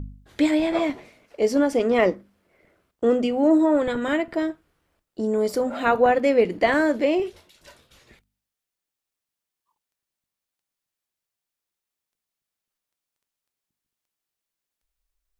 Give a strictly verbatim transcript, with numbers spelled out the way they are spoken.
Vea, vea, vea. Es una señal. Un dibujo, una marca. Y no es un jaguar de verdad, ¿ve?